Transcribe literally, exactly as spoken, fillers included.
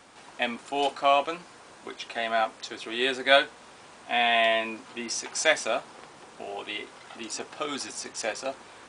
M four carbon, which came out two or three years ago, and the successor, or the, the supposed successor,